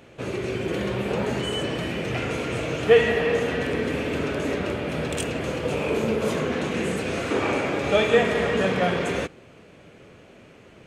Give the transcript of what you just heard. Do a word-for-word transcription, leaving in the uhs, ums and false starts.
Stойте,